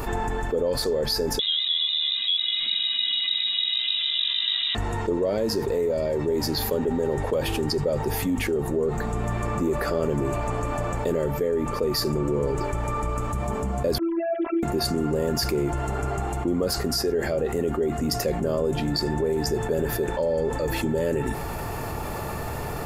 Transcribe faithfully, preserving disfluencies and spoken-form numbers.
but also our sense of The rise of A I raises fundamental questions about the future of work, the economy, and our very place in the world. As we navigate this new landscape, we must consider how to integrate these technologies in ways that benefit all of humanity.